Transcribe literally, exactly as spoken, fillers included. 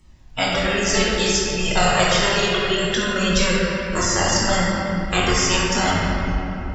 And the reason is we are actually doing two major assessments at the same time.